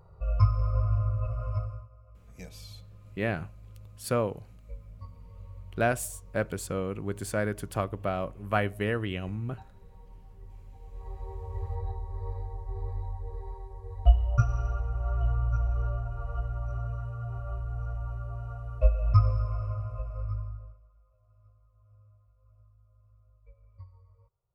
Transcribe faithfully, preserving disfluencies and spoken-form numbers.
Yes. Yeah. So, last episode, we decided to talk about vivarium.